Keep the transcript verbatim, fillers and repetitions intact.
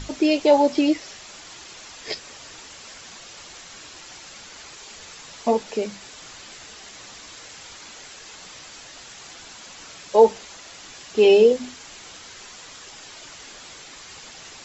होती है क्या वो चीज? ओके। ओके।